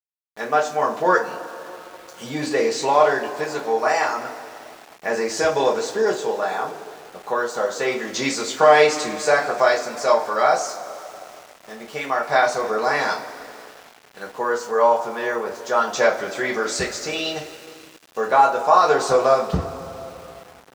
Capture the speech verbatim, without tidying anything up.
And much more important, he used a slaughtered physical lamb as a symbol of a spiritual lamb. Of course, our Savior Jesus Christ, who sacrificed himself for us and became our Passover lamb. And of course, we're all familiar with John chapter three, verse sixteen. For God the Father so loved